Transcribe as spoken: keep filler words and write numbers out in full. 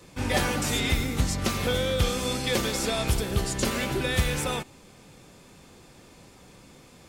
Guarantees, who'll give me substance to replace all